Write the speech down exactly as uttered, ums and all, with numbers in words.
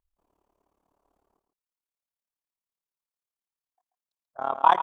part